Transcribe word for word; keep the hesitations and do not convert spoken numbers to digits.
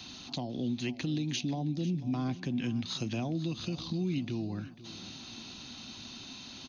aantal ontwikkelingslanden maken een geweldige groei door.